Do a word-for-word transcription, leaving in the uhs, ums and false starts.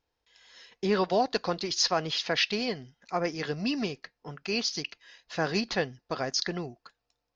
Ihre Worte konnte ich zwar nicht verstehen, aber ihre Mimik und Gestik verrieten bereits genug.